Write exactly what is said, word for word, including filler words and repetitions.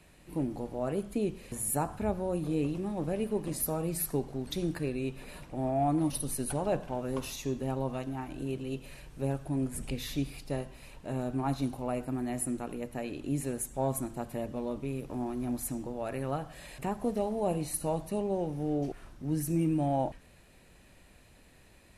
govoriti zapravo je imao velikog istorijskog učinka ili ono što se zove povešću delovanja ili Wirkungsgeschichte. Mlađim kolegama, ne znam da li je taj izraz poznat, a trebalo bi, o njemu sam govorila. Tako da ovu Aristotelovu uzmimo